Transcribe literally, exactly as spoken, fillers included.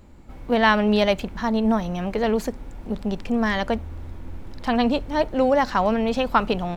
เวลามันมีอะไรผิดพลาดนิดหน่อยเงี้ยมันก็จะรู้สึกหงุดหงิดขึ้นมาแล้วก็ทั้งทั้งที่ถ้ารู้แหละค่ะว่ามันไม่ใช่ความผิดของ